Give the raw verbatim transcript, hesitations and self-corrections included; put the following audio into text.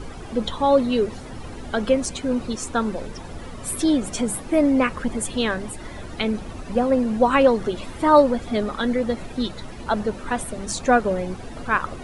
The tall youth, against whom he stumbled, seized his thin neck with his hands, and, yelling wildly, fell with him under the feet of the pressing, struggling crowd.